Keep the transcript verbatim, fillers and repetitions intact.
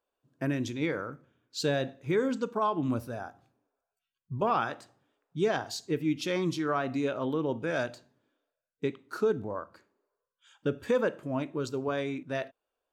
an engineer, said, here's the problem with that. But yes, if you change your idea a little bit, it could work. The pivot point was the way that